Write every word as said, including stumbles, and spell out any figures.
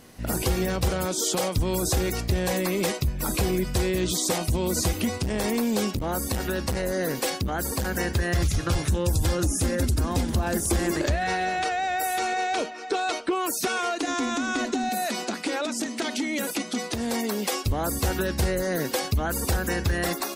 Aquele abraço só você que tem, aquele beijo só você que tem. Bota bebê, bota neném, se não for você não vai ser ninguém. Eu tô com saudade daquela sentadinha que tu tem. Bota bebê, bota neném.